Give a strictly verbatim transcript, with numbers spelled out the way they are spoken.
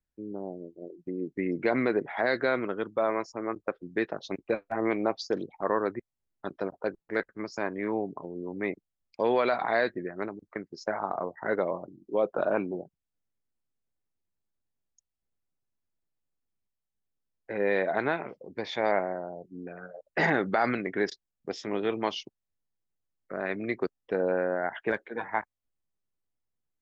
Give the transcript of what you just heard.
إنه بي- بيجمد الحاجة من غير بقى مثلا ما انت في البيت عشان تعمل نفس الحرارة دي، انت محتاج لك مثلا يوم او يومين. هو لا عادي بيعملها ممكن في ساعة او حاجة او وقت اقل يعني. آه، انا باشا ال- بعمل نجريسكو بس من غير مشروب. فاهمني؟ كنت آه، احكي لك كده حاجة.